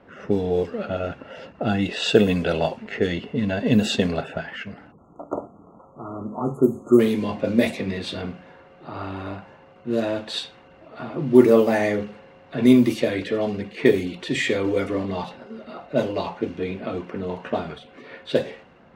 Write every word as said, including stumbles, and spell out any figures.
for uh, a cylinder lock key in a, in a similar fashion. Um, I could dream up a mechanism uh, that uh, would allow an indicator on the key to show whether or not a lock had been open or closed. So